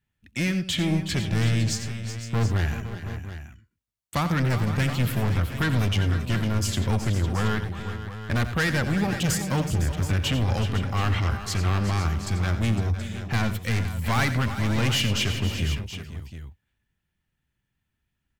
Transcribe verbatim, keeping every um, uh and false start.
into today's program. Father in heaven, thank you for the privilege you have given us to open your word. And I pray that we won't just open it, but that you will open our hearts and our minds, and that we will have a vibrant relationship with you.